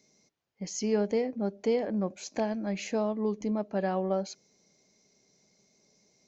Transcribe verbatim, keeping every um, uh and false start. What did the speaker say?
Hesíode no té no obstant això l'última paraula.